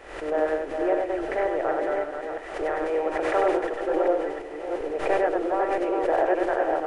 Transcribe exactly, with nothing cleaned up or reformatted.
زيادة السكاني أيضا يعني وتطور التكنولوجيا يعني كان بالماضي إذا أردنا أن